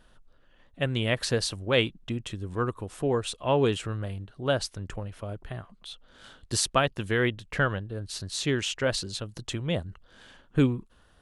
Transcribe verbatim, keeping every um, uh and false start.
and the excess of weight due to the vertical force always remained less than twenty-five pounds, despite the very determined and sincere stresses of the two men, who